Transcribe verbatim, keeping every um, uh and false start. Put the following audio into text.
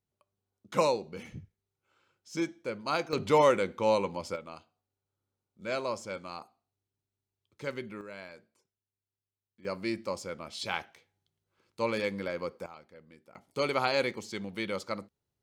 Kobe. Sitten Michael Jordan kolmosena. Nelosena Kevin Durant. Ja vitosena Shaq. Tolle jengille ei voi tehdä oikein mitään. Toi oli vähän eri kuin siinä mun videossa. Kannattaa